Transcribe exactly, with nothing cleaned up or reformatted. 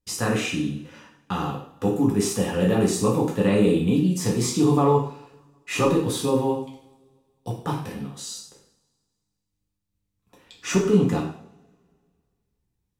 starší, a pokud byste hledali slovo, které jej nejvíce vystihovalo, šlo by o slovo opatrnost. Šuplinka